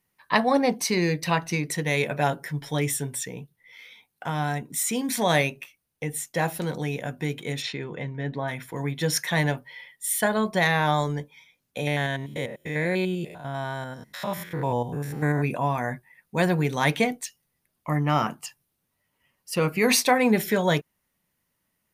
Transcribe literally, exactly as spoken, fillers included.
I wanted to talk to you today about complacency. Uh, seems like it's definitely a big issue in midlife where we just kind of settle down and get very uh, comfortable with where we are, whether we like it or not. So if you're starting to feel like